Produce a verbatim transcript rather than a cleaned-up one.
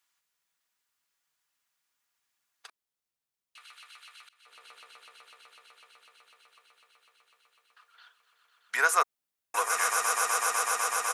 Biraz